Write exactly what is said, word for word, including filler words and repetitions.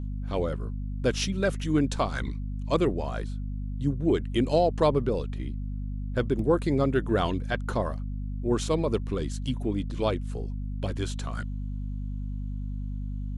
however, that she left you in time. Otherwise, you would, in all probability, have been working underground at Kara, or some other place equally delightful by this time.